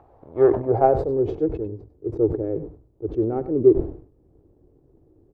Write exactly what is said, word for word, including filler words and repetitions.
you're, you have some restrictions, it's okay, but you're not going to get